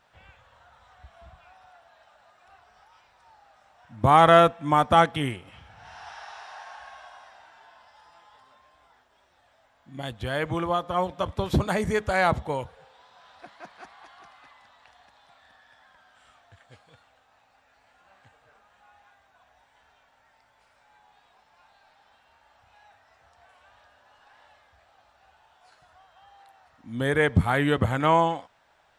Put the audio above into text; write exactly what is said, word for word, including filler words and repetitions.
भारत माता की। मैं जय बुलवाता हूं तब तो सुनाई देता है आपको। मेरे भाइयों बहनों,